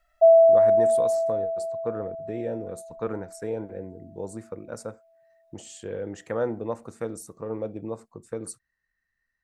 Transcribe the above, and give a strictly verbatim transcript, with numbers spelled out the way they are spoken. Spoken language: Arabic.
الواحد نفسه اصلا يستقر ماديا ويستقر نفسيا، لان الوظيفه للاسف مش مش كمان بنفقد فيها الاستقرار المادي، بنفقد فيها